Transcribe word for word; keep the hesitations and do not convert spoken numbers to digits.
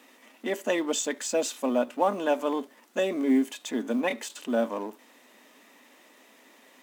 If they were successful at one level, they moved to the next level.